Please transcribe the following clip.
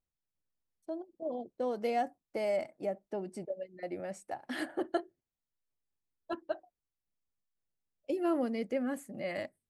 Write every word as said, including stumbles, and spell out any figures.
その子と出会って、やっと打ち止めになりました。今も寝てますね。